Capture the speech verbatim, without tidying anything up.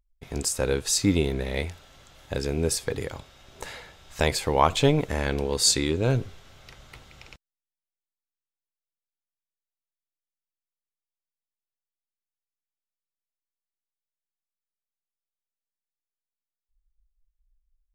instead of cDNA as in this video. Thanks for watching, and we'll see you then.